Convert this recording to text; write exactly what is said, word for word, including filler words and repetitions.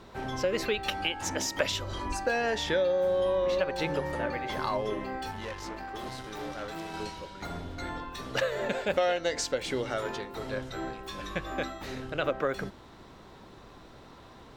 So this week it's a special. Special! We should have a jingle for that, really, shouldn't we? Oh, yes, of course we will have a jingle, probably. For our next special, we'll have a jingle, definitely. Another broken...